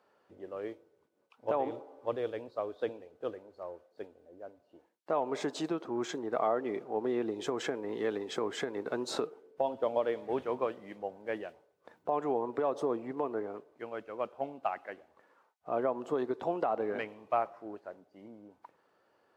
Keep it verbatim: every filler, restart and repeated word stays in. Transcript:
兒女，我哋我哋領受聖靈，都領受聖靈嘅恩賜。但我們是基督徒，是你的兒女，我們也領受聖靈，也領受聖靈的恩賜。幫助我哋唔好做個愚蒙嘅人，幫助我們不要做愚蒙的人，讓我哋做個通達嘅人。啊，讓我們做一個通達的人，明白父神旨意。